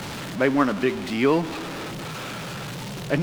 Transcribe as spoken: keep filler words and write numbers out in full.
they weren't a big deal. And